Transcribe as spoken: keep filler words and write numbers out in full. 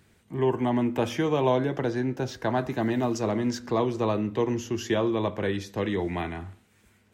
L'ornamentació de l'olla presenta esquemàticament els elements claus de l'entorn social de la prehistòria humana.